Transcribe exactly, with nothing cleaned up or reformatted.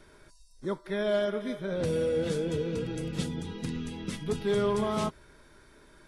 Eu quero viver do teu lado.